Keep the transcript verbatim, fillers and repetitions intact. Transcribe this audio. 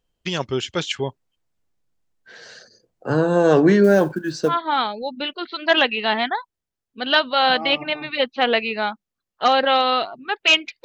un peu, je sais pas si tu vois. हाँ वही है un peu du sable. हाँ हाँ, वो बिल्कुल सुंदर लगेगा है ना। मतलब अ, देखने में हाँ भी अच्छा लगेगा। और अ, मैं पेंटिंग